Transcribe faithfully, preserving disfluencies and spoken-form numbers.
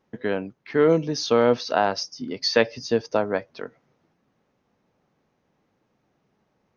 Bergen currently serves as the executive director.